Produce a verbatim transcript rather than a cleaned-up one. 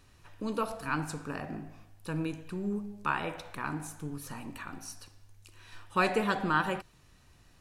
und auch dran zu bleiben, damit du bald ganz du sein kannst. Heute hat Marek